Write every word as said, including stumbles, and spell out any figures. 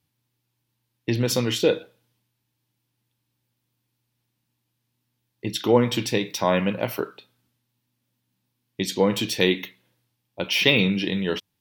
is misunderstood. It's going to take time and effort. It's going to take a change in your